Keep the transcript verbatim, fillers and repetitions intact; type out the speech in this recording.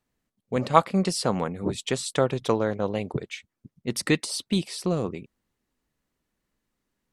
When talking to someone who has just started to learn a language, it's good to speak slowly.